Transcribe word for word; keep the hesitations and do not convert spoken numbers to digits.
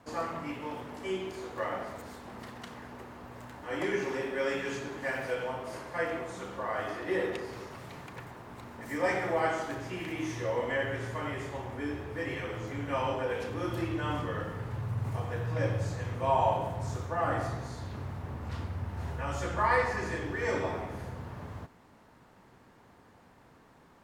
Some people hate surprises. Now usually it really just depends on what type of surprise it is. If you like to watch the T V show America's Funniest Home Videos, you know that a goodly number of the clips involve surprises. Now surprises in real life